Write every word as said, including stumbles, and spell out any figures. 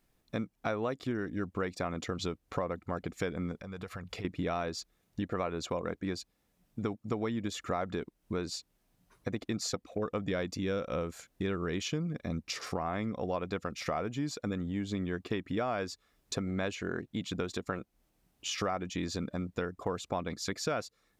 And I like your your breakdown in terms of product market fit and the, and the different K P Is you provided as well, right? Because the the way you described it was, I think, in support of the idea of iteration and trying a lot of different strategies and then using your K P Is to measure each of those different strategies and, and their corresponding success